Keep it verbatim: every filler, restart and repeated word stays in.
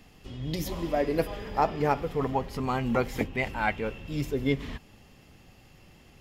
Decent divide enough, आप यहाँ पे थोड़ा बहुत सामान रख सकते हैं एट योर ईज अगेन।